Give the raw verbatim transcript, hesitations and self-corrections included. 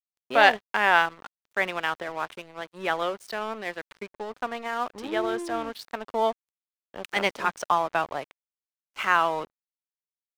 Yeah. But um, for anyone out there watching, like Yellowstone, there's a prequel coming out to mm. Yellowstone, which is kind of cool. That's and awesome. It talks all about like how